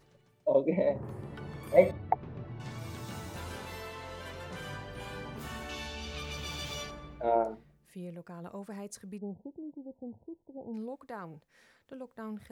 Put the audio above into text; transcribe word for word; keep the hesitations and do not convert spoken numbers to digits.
Ok. Đấy. Uh. Vier lokale overheidsgebieden zitten sinds gisteren in lockdown. De lockdown